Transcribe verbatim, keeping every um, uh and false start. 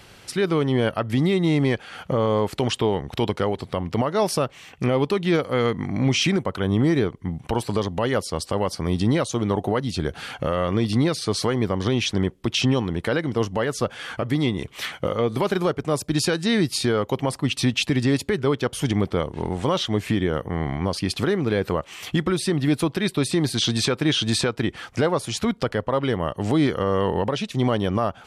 Следованиями, обвинениями э, в том, что кто-то кого-то там домогался. В итоге э, мужчины, по крайней мере, просто даже боятся оставаться наедине, особенно руководители, э, наедине со своими там женщинами, подчиненными коллегами, потому что боятся обвинений. два три два пятнадцать пятьдесят девять, код Москвы четыре девять пять. Давайте обсудим это в нашем эфире. У нас есть время для этого. И плюс семь девятьсот три сто семьдесят шестьдесят три шестьдесят три. Для вас существует такая проблема? Вы э, обращайте внимание на